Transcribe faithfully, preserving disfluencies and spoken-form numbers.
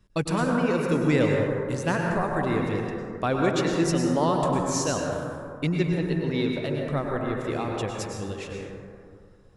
Autonomy of the will is that property of it by which it is a law to itself, independently of any property of the object's volition.